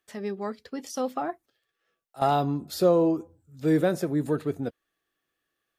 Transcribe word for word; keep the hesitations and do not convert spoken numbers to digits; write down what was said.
have you worked with so far? Um, so the events that we've worked with in the